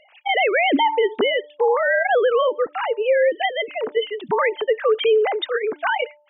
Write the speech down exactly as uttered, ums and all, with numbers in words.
Anyway, that business for a little over five years and then transitioned more into the coaching, mentoring side.